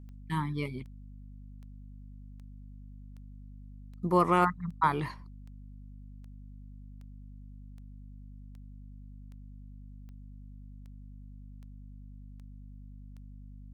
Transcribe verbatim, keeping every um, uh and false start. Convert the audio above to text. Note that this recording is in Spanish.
Ah, ya, ya. Borraban las malas.